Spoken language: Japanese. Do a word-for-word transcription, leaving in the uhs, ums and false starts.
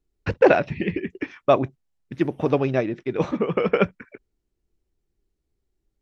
だったらね、まあ、う、うちも子供いないですけど